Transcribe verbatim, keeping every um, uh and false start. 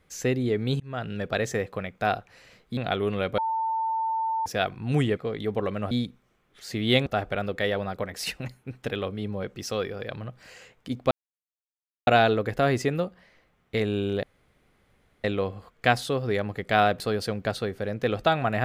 serie misma me parece desconectada. Y a alguno le puede o sea muy eco, yo por lo menos. Y si bien estaba esperando que haya una conexión entre los mismos episodios, digamos, ¿no? Y para, para lo que estabas diciendo, el, en los casos, digamos que cada episodio sea un caso diferente, lo están manejando